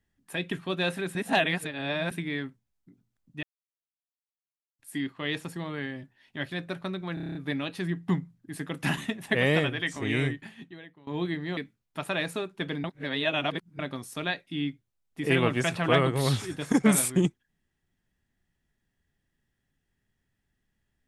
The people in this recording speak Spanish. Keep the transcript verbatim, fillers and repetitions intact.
sabes que el juego te va a hacer esa verga, así que ya, si juegas eso así como de. Imagina estar jugando como en- de noche así, pum, y se corta, se corta la Eh, tele como yo. sí. Y, y me como, oh, qué mío, que pasara eso, te prendía te veía la lápiz de la consola y te Y hiciera como el volvió ese flash a juego blanco como... y te asustara así. Sí.